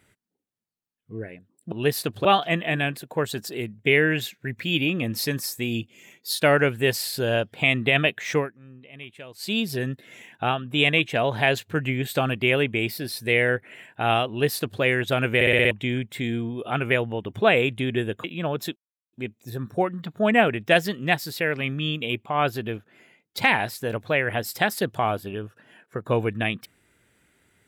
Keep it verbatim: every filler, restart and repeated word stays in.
Right. List of well, and and of course it's it bears repeating. And since the start of this uh, pandemic shortened N H L season, um, the N H L has produced on a daily basis their uh, list of players unavailable due to unavailable to play due to the you know it's it's important to point out it doesn't necessarily mean a positive test that a player has tested positive for COVID nineteen.